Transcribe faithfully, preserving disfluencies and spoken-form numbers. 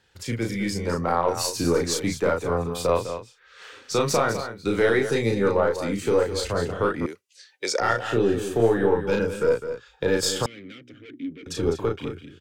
too busy using their mouths to like speak death around themselves. Sometimes the very thing in your life that you feel like is trying to hurt you is actually for your benefit, and it's trying not to hurt you, but to equip you.